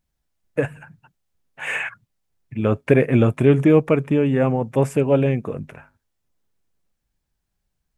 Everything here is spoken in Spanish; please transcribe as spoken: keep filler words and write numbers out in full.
En los tres, en los tres últimos partidos llevamos doce goles en contra.